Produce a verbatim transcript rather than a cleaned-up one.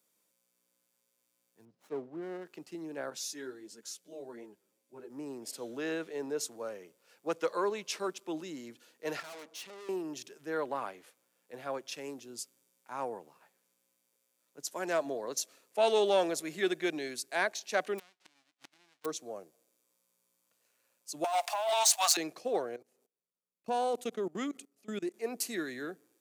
And so we're continuing our series exploring what it means to live in this way, what the early church believed and how it changed their life and how it changes our life. Let's find out more. Let's follow along as we hear the good news. Acts chapter nineteen, verse one. So while Apollos was in Corinth, Paul took a route through the interior